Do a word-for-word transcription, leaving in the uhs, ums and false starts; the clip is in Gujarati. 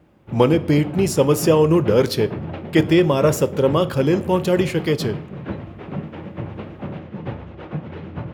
મને પેટની સમસ્યાઓનો ડર છે કે તે મારા સત્રમાં ખલેલ પહોંચાડી શકે છે.